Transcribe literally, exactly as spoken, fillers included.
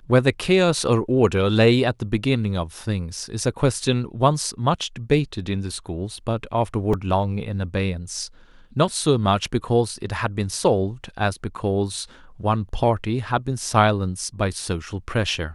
Whether chaos or order lay at the beginning of things is a question once much debated in the schools, but afterward long in abeyance. Not so much because it had been solved as because one party had been silenced by social pressure.